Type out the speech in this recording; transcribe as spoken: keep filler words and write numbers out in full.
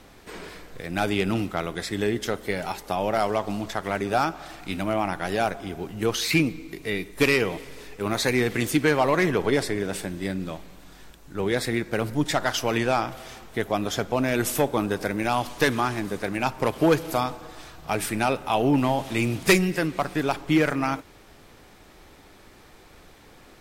Eh, nadie nunca. Lo que sí le he dicho es que hasta ahora he hablado con mucha claridad y no me van a callar. Y yo sí eh, creo en una serie de principios y valores y lo voy a seguir defendiendo. Lo voy a seguir, pero es mucha casualidad que cuando se pone el foco en determinados temas, en determinadas propuestas, al final a uno le intenten partir las piernas.